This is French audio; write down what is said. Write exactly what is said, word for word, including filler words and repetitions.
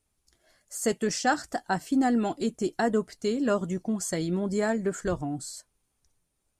Cette charte a finalement été adoptée lors du Conseil mondial de Florence.